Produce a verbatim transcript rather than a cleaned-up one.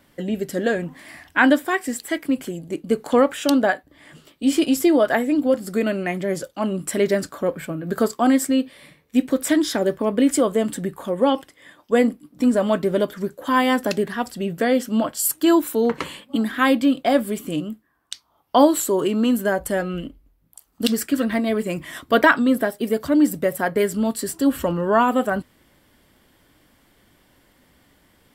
leave it alone. And the fact is, technically, the, the corruption that you see, you see what I think what is going on in Nigeria is unintelligent corruption, because honestly, the potential, the probability of them to be corrupt when things are more developed requires that they'd have to be very much skillful in hiding everything. Also, it means that um they'll be skillful in hiding everything, but that means that if the economy is better, there's more to steal from rather than